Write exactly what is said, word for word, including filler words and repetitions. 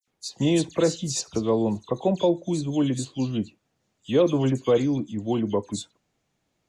«Смею спросить, — сказал он, — в каком полку изволили служить?» Я удовлетворил его любопытство.